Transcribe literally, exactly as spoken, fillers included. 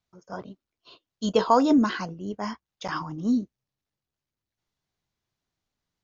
داریم، ایده های محلی و جهانی.